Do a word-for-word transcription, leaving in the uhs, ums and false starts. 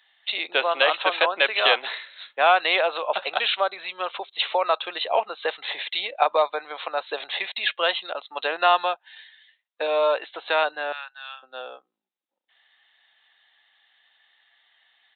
Die irgendwann das nächste Anfang neunziger. Ja, nee, also auf Englisch war die siebenhundertfünfzig vor natürlich auch eine siebenhundertfünfzig, aber wenn wir von der siebenhundertfünfzig sprechen als Modellname, äh, ist das ja eine, eine, eine